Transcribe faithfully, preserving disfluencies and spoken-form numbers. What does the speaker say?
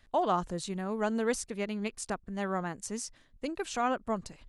All authors, you know, run the risk of getting mixed up in their romances. Think of Charlotte Bronte.